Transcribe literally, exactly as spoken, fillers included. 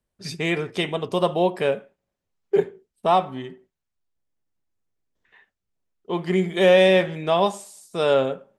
Cheiro queimando toda a boca, sabe? O gringo. É, nossa.